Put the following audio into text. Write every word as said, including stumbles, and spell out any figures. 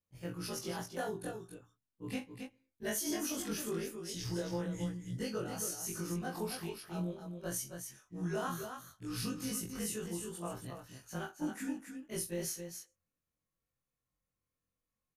quelque chose qui reste à hauteur. Ok, ok. La sixième chose que je ferais, si je voulais avoir une vie dégueulasse, c'est que je m'accrocherais à mon passé. Ou l'art de jeter ses précieuses ressources par la fenêtre. Ça n'a aucune espèce